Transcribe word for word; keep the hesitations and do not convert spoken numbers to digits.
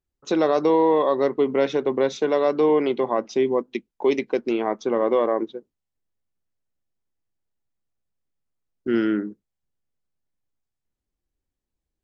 से लगा दो। अगर कोई ब्रश है तो ब्रश से लगा दो, नहीं तो हाथ से ही बहुत दिक, कोई दिक्कत नहीं है, हाथ से लगा दो आराम से। हम्म।